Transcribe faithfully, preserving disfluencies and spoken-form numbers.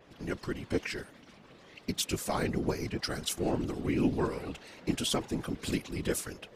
a pretty picture. It's to find a way to transform the real world into something completely different.